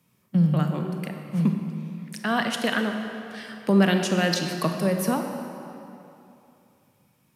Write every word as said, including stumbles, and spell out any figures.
Mm. Lahůdké. Mm. A ještě ano, pomerančové dřívko. To je co?